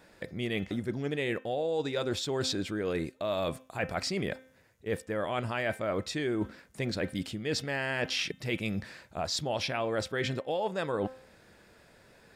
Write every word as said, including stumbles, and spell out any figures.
meaning you've eliminated all the other sources really of hypoxemia. If they're on high F i O two, things like V Q mismatch, taking uh, small shallow respirations, all of them are